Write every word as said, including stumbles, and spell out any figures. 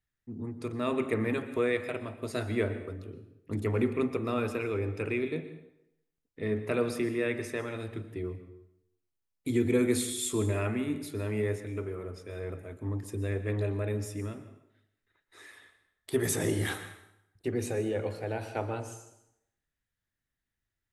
Un tornado porque al menos puede dejar más cosas vivas, encuentro yo. Aunque morir por un tornado debe ser algo bien terrible, eh, está la posibilidad de que sea menos destructivo. Y yo creo que tsunami, tsunami debe ser lo peor, o sea, de verdad, como que se te venga el mar encima. Qué pesadilla, qué pesadilla. Ojalá jamás.